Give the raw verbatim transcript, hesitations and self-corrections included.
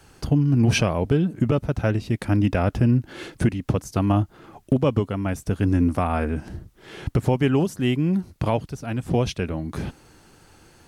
Nusche-Aubel, überparteiliche Kandidatin für die Potsdamer Oberbürgermeisterinnenwahl. Bevor wir loslegen, braucht es eine Vorstellung.